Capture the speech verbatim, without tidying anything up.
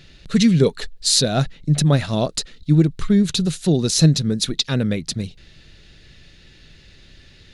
Could you look, sir, into my heart, you would approve to the full the sentiments which animate me.